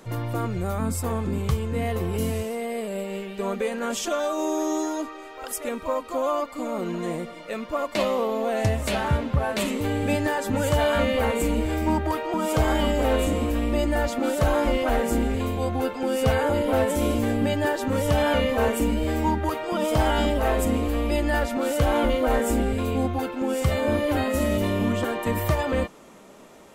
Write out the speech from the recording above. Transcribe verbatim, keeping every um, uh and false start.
Femme nan son minelier. Tombe nan show paske m'poko konnen, m'poko we. Sampati, ménage mwen. Sampati, boubout mwen. Sampati, ménage mwen. Sampati, boubout mwen. Sampati, ménage mwen. Sampati, boubout mwen. Sampati, ménage mwen. Sampati, boubout mwen. Ou j'en t'ai fermé.